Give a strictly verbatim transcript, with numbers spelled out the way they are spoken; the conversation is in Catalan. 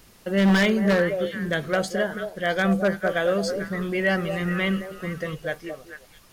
Ave mai del, del claustre, pregant pels pecadors i fent vida eminentment contemplativa.